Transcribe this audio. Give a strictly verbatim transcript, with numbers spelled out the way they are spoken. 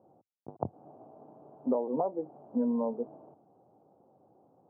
Должна быть немного.